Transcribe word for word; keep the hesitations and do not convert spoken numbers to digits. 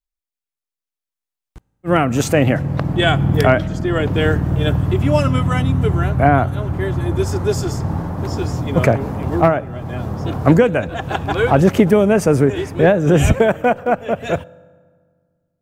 Around, just staying here. Yeah, yeah, right. Just stay right there. You know, if you want to move around, you can move around. Uh, I don't care. This is this is this is you know. Okay. We're All right. right now. So. I'm good then. I'll just keep doing this as we. Yeah.